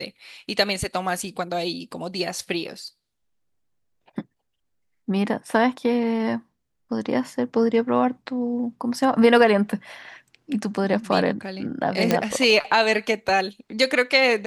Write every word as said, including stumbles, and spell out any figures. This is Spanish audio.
Y también se toma así cuando hay como días fríos. Mira, ¿sabes qué podría ser? Podría probar tu, ¿cómo se llama? Vino caliente. Y tú podrías probar Vino el caliente. Navidad. sí, a ver qué tal. Yo creo que